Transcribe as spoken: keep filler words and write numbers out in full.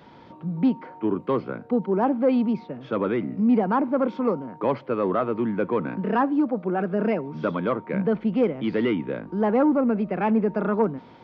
Vic. Tortosa. Popular d'Eivissa. Sabadell. Miramar de Barcelona. Costa Daurada d'Ulldecona. Ràdio Popular de Reus. De Mallorca. De Figueres. I de Lleida. La Veu del Mediterrani de Tarragona.